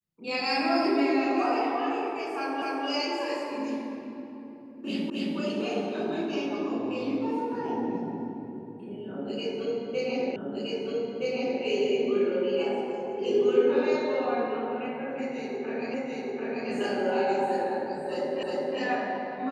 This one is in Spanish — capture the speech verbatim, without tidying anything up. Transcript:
Me agarró y me agarró, hermano, y me sacó de ahí, ¿sabes? Que de- después que yo me quedé como, ¿qué le pasa a esta gente? Y no, es que tú tienes, es que tú tienes ridículo, mira, discúlpame por no ponerme frente de ti para que, para que me saludaras, pero